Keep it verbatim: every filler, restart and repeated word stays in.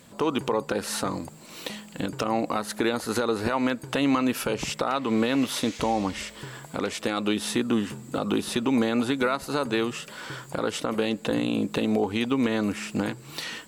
fator de proteção. Então, as crianças elas realmente têm manifestado menos sintomas, elas têm adoecido, adoecido menos e, graças a Deus, elas também têm, têm morrido menos, né?